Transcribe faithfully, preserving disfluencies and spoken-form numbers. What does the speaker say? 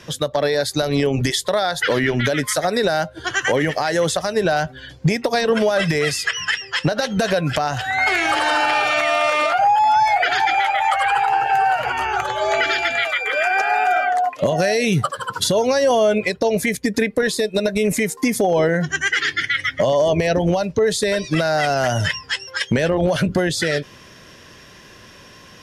na parehas lang yung distrust o yung galit sa kanila o yung ayaw sa kanila, dito kay Romualdez, nadagdagan pa. Okay? So ngayon, itong fifty-three percent na naging fifty-four, oo, merong one percent na merong one percent